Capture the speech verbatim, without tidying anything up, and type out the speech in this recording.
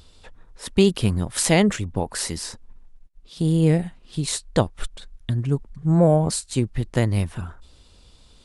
Speaking of sentry boxes, here he stopped and looked more stupid than ever.